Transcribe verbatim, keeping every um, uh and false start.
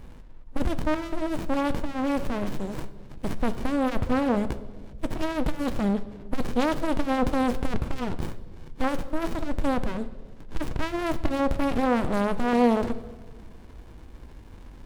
With its limited natural resources, its peculiar climate, its irrigation, which usually guarantees good crops, and its versatile people, has always been preeminently the land